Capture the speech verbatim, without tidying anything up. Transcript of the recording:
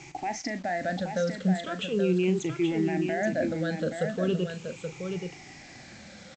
requested by a bunch of those construction unions, if you remember, that the ones that supported the ones that supported the